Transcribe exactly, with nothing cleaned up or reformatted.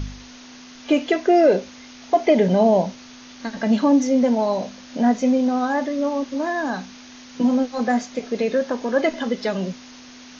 結局、ホテルの、なんか日本人でも馴染みのあるようなものを出してくれるところで食べちゃうんです。